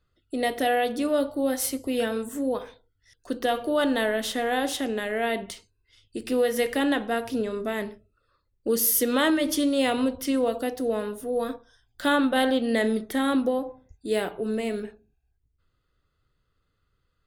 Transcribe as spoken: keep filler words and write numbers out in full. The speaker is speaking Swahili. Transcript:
Inatarajiwa kuwa siku ya mvua. Kutakuwa na rasharasha na radi. Ikiwezekana baki nyumbani. Usimame chini ya mti wakati wa mvua. Kaa mbali na mitambo ya umeme.